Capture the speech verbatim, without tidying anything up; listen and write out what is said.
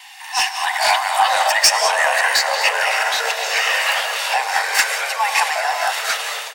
Like, I'm gonna take somebody out here. So, would you mind coming up?